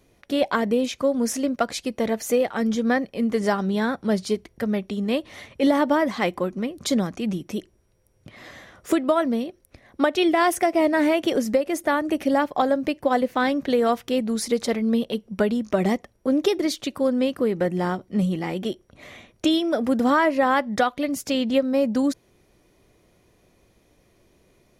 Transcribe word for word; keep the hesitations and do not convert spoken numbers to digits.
के आदेश को मुस्लिम पक्ष की तरफ से अंजुमन इंतजामिया मस्जिद कमेटी ने इलाहाबाद हाईकोर्ट में चुनौती दी थी। फुटबॉल में मटिल्डास का कहना है कि उज्बेकिस्तान के खिलाफ ओलंपिक क्वालिफाइंग प्लेऑफ के दूसरे चरण में एक बड़ी बढ़त उनके दृष्टिकोण में कोई बदलाव नहीं लाएगी। टीम बुधवार रात डॉकलैंड स्टेडियम में दूसरे